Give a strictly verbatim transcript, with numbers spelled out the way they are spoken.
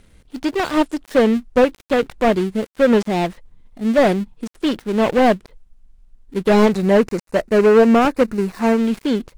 He did not have the trim, rope-shaped body that swimmers have, and then his feet were not webbed. Legander noticed that they were remarkably homely feet,